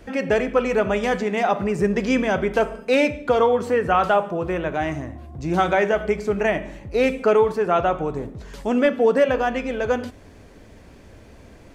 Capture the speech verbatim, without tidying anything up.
के दरीपली रमैया जी ने अपनी जिंदगी में अभी तक एक करोड़ से ज्यादा पौधे लगाए हैं। जी हाँ गाइस, आप ठीक सुन रहे हैं, एक करोड़ से ज्यादा पौधे। उनमें पौधे लगाने की लगन